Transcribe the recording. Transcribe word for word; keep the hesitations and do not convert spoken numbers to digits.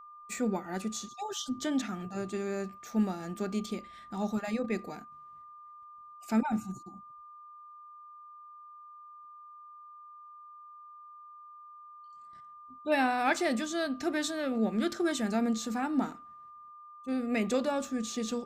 去玩儿啊，去吃，就是正常的这个出门坐地铁，然后回来又被关，反反复复。对啊，而且就是特别是我们就特别喜欢在外面吃饭嘛，就是每周都要出去吃一次